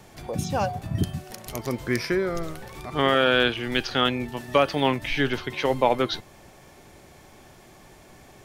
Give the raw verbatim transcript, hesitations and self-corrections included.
Voici rien. T'es en train de pêcher euh... ah. Ouais, je lui mettrai un bâton dans le cul, je le ferai cuire au barbecue.